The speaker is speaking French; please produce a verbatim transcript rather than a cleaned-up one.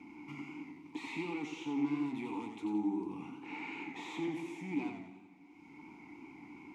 Sur le chemin du retour, ce fut la